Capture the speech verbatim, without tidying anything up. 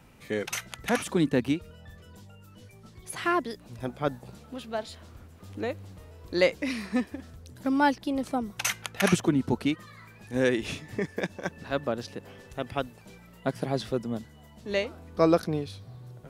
خير. تحب شكون يتاكي؟ صحابي. نحب حد؟ مش برشا. لا؟ لا. رمال كي نفهم. تحب شكون يبوكيك؟ هاي. نحب علاش لا؟ نحب حد. أكثر حاجة في الدمان. لا. قلقنيش.